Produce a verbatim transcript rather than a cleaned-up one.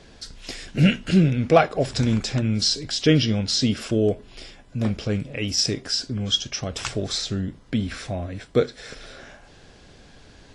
Black often intends exchanging on c four and then playing a six in order to try to force through b five. But